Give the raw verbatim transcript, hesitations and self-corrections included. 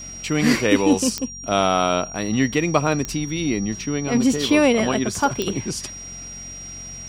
chewing the cables, uh, and you're getting behind the T V and you're chewing on I'm the cables. I'm just chewing it like a puppy.